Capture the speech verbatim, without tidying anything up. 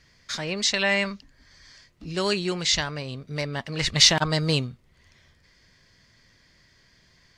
החיים שלהם לא יהיו משעממים. משעממים.